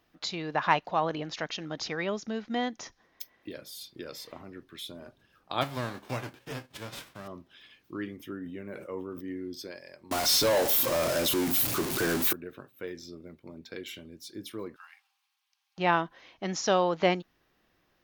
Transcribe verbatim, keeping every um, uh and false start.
to the high quality instruction materials movement? Yes, yes, one hundred percent. I've learned quite a bit just from reading through unit overviews myself uh, as we've prepared for different phases of implementation. It's it's really great. Yeah, and so then